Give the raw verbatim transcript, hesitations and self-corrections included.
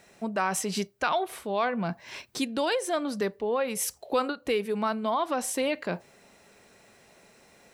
mudasse de tal forma que dois anos depois, quando teve uma nova seca,